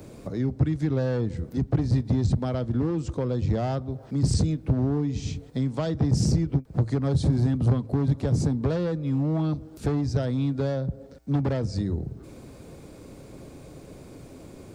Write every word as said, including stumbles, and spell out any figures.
E o privilégio de presidir esse maravilhoso colegiado, me sinto hoje envaidecido, porque nós fizemos uma coisa que Assembleia nenhuma fez ainda no Brasil.